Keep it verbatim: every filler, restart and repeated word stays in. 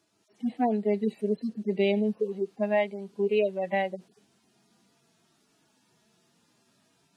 އެހާން ދެގެ ފުރުސަތުގެ ބޭނުންކުރި ހުއްޓަވައިގެން ކުރިއަށް ވަޑައިގަތީ